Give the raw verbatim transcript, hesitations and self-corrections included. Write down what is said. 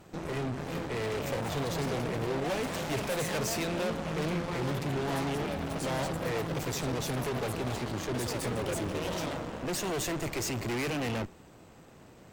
en eh, formación docente en, en Uruguay y estar ejerciendo en el último año la eh, profesión docente en cualquier institución del sistema educativo. De esos docentes que se inscribieron en la